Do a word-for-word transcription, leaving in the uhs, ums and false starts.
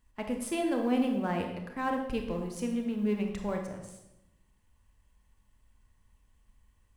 I could see in the waning light a crowd of people who seemed to be moving towards us.